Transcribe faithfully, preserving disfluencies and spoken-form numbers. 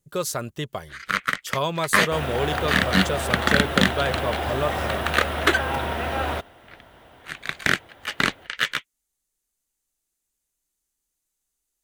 ମାନସିକ ଶାନ୍ତି ପାଇଁ ଛଅ ମାସର ମୌଳିକ ଖର୍ଚ୍ଚ ସଞ୍ଚୟ କରିବା ଏକ ଭଲ ଧାରଣା ।